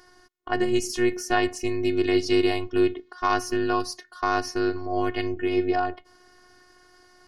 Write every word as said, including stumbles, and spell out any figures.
Other historic sites in the village area include Castle Lost, Castle Moat and Graveyard.